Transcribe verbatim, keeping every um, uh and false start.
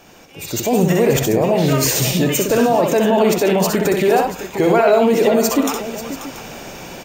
Parce que je pense que vous pouvez l'acheter, vraiment. C'est tellement, tellement riche, tellement spectaculaire que voilà, là on m'explique.